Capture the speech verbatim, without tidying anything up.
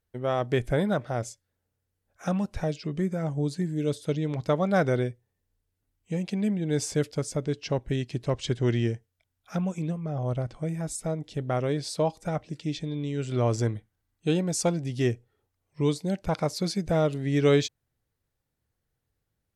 و بهترین هم هست، اما تجربه در حوزه ویراستاری محتوا نداره یا اینکه نمیدونه صفر تا صد چاپ یک کتاب چطوریه. اما اینا مهارت هایی هستن که برای ساخت اپلیکیشن نیوز لازمه. یا یه مثال دیگه، روزنر تخصصی در ویرایش